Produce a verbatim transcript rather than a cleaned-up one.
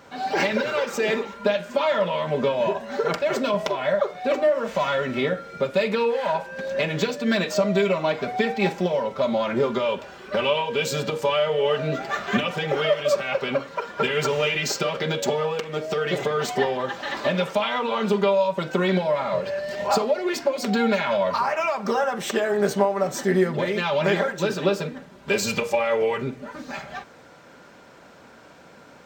And then I said, that fire alarm will go off. There's no fire. There's never a fire in here. But they go off, and in just a minute, some dude on like the fiftieth floor will come on, and he'll go, hello, this is the fire warden. Nothing weird has happened. There's a lady stuck in the toilet on the thirty-first floor. And the fire alarms will go off for three more hours. So what are we supposed to do now, Arthur? I don't know. I'm glad I'm sharing this moment on Studio B. Wait, now, when they heard, listen, listen. This is the fire warden.